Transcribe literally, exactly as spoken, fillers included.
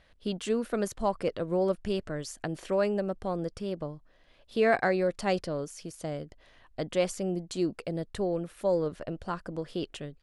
He drew from his pocket a roll of papers, and throwing them upon the table, "Here are your titles," he said, addressing the Duke in a tone full of implacable hatred.